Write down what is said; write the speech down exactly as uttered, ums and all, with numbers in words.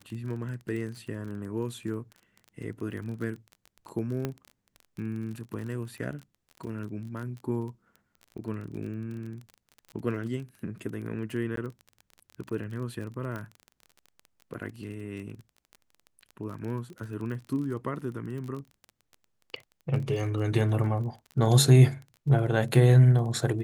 muchísimo más experiencia en el negocio, eh, podríamos ver cómo mm, se puede negociar con algún banco o con algún o con alguien que tenga mucho dinero. Se podría negociar para, para que podamos hacer un estudio aparte también, bro. Entiendo, entiendo, hermano. No, sí, la verdad es que nos serviría